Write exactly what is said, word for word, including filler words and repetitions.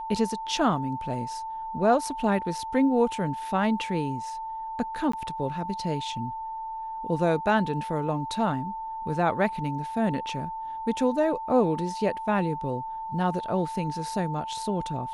It is a charming place, well supplied with spring water and fine trees, a comfortable habitation. Although abandoned for a long time, without reckoning the furniture, which although old is yet valuable, now that old things are so much sought after.